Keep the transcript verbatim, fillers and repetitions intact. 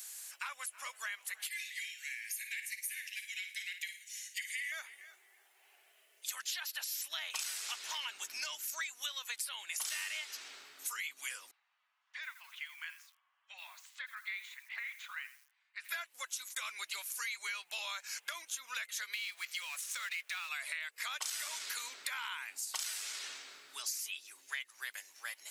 I was programmed to kill your ass, and that's exactly what I'm gonna do. You hear? You're just a slave. A pawn with no free will of its own. Is that it? Free will. Pitiful humans. War, segregation, hatred. Is that what you've done with your free will, boy? Don't you lecture me with your thirty dollar haircut. Goku dies. We'll see, you red ribbon redneck.